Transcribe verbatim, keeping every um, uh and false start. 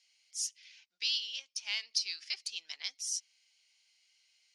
B, ten to fifteen minutes.